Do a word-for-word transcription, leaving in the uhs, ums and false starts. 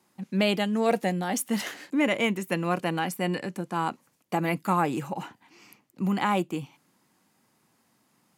meidän nuorten naisten, meidän entisten nuorten naisten tota, tämmöinen kaiho. Mun äiti